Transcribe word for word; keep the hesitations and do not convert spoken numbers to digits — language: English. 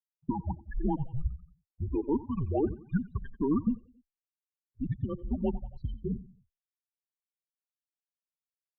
The husband and wife used to be thirty. We can't the one season.